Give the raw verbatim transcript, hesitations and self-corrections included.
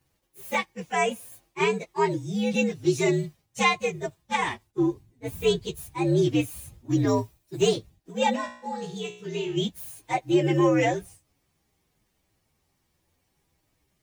Sacrifice and unyielding vision charted the path to the Saint Kitts and Nevis we know today. We are not only here to lay wreaths at their memorials,